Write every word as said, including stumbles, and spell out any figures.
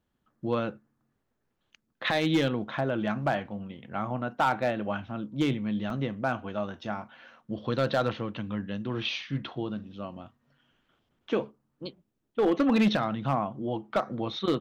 我开夜路开了两百公里，然后呢，大概晚上夜里面两点半回到的家。我回到家的时候，整个人都是虚脱的，你知道吗？就你就我这么跟你讲，你看啊，我刚我是